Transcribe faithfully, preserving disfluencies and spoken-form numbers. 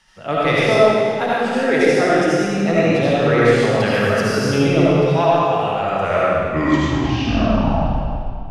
Okay, so I'm curious, are you seeing any generational differences? I mean, you know, we talk a lot about the business